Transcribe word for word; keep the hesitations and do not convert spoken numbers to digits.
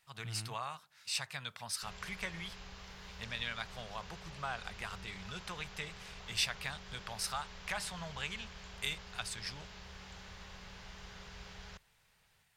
de l'histoire. Mmh. Chacun ne pensera plus qu'à lui. Emmanuel Macron aura beaucoup de mal à garder une autorité et chacun ne pensera qu'à son nombril et à ce jour